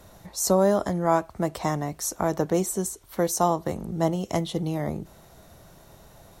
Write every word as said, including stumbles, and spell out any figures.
Soil and rock mechanics are the basis for solving many engineering